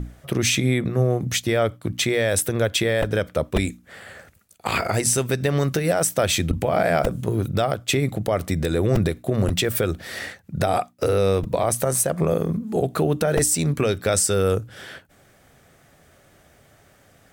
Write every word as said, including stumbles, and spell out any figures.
și nu știa ce e aia stânga, ce e aia dreapta. Păi hai să vedem întâi asta și după aia, da, ce e cu partidele, unde, cum, în ce fel. Dar asta înseamnă o căutare simplă ca să